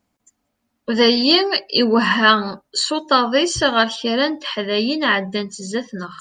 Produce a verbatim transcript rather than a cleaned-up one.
Dayi iwehha s uṭṭaḍ-is ɣer kra n teḥdayin ɛeddant sdat-neɣ.